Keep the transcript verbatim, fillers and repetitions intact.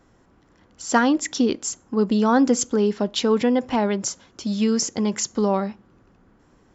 Science kits will be on display for children and parents to use and explore.